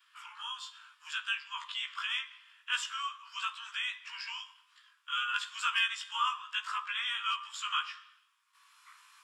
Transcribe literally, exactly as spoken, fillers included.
commence, vous êtes un joueur qui est prêt. Est-ce que vous attendez toujours, euh, est-ce que vous avez un espoir d'être appelé euh, pour ce match?